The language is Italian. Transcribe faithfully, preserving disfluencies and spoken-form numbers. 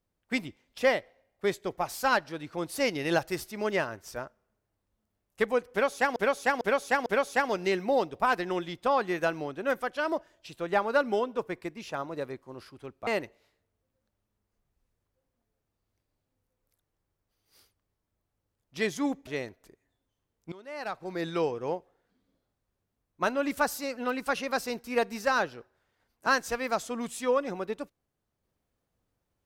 Quindi c'è questo passaggio di consegne nella testimonianza, che vuol, però, siamo, però, siamo, però, siamo, però siamo nel mondo. Padre non li toglie dal mondo, e noi facciamo, ci togliamo dal mondo perché diciamo di aver conosciuto il Padre. Bene. Gesù, gente, non era come loro, ma non li, fa, non li faceva sentire a disagio, anzi aveva soluzioni, come ho detto